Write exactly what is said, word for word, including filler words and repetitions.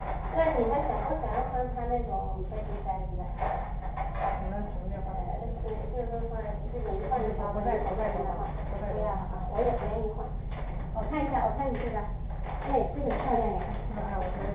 那你还想不想要穿他那种飞机袋子的？可能省略换。呃，对，就是换这种换的话，不在不在的话，不要啊，我也不愿意换。我看一下，我看你这个，哎，这个漂亮呀。